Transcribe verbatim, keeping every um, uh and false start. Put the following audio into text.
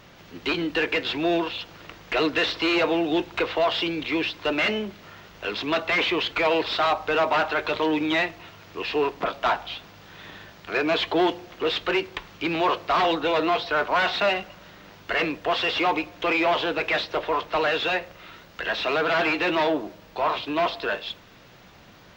Dintre aquests murs, que el destí ha volgut que fossin justament els mateixos que alçar per abatre Catalunya l'usurpatats. Renascut l'esperit immortal de la nostra raça, pren possessió victoriosa d'aquesta fortalesa per a celebrar-hi de nou, cors nostres,